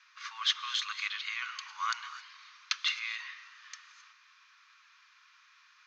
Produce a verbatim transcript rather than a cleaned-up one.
Four screws located here. One, two.